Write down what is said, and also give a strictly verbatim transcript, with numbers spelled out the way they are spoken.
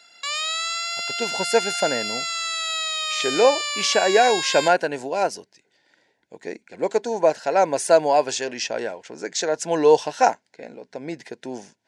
הכתוב חושף לפנינו שלא ישעיהו שמע את הנבואה הזאת. אוקיי? גם לא כתוב בהתחלה מסע מואב אשר לישעיהו. עכשיו זה כשלעצמו לא הוכחה, כן? לא תמיד כתוב